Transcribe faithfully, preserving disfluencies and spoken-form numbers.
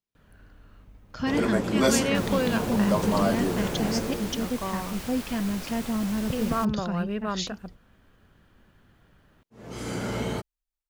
کار همکاری خوبی رفتن در جهت ایجاد تغییرهایی که عملکرد آنها را بهبود خواهید بخشید.